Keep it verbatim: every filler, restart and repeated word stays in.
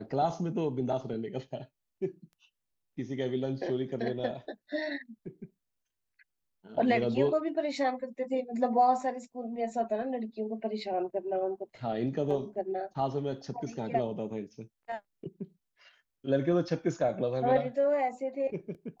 Class में तो बिंदास रहने का था। किसी का भी लंच चोरी कर लेना। और हाँ, मेरा लड़कियों को दो भी परेशान करते थे, मतलब बहुत सारे स्कूल में ऐसा होता है ना, लड़कियों को परेशान करना, उनको हाँ, इनका तो तंग करना। था समय छत्तीस अरे का आंकड़ा क्या, होता था इनसे। लड़के तो छत्तीस का आंकड़ा था मेरा। हमारे तो ऐसे थे